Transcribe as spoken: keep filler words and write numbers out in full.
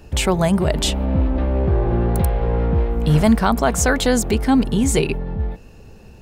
natural language. Even complex searches become easy.